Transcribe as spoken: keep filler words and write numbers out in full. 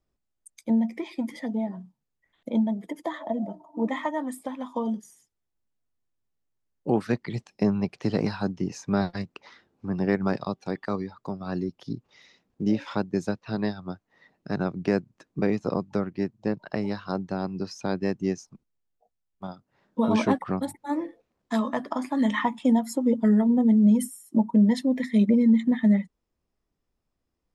انك تحكي دي شجاعة، لانك بتفتح قلبك، وده حاجة مش سهلة خالص. وفكرة إنك تلاقي حد يسمعك من غير ما يقاطعك أو يحكم عليكي، دي في حد ذاتها نعمة. أنا بجد بقيت أقدر جدا أي حد عنده استعداد يسمع. واوقات وشكرا. اصلا اوقات اصلا الحكي نفسه بيقربنا من ناس ما كناش متخيلين ان احنا هنرتاح.